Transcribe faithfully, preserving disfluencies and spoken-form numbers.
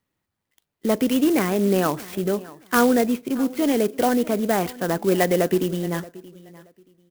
La piridina N-ossido ha una distribuzione elettronica diversa da quella della piridina.